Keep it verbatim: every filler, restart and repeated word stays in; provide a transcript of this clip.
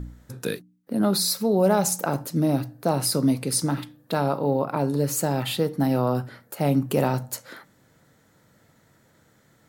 Det är nog svårast att möta så mycket smärta, och alldeles särskilt när jag tänker att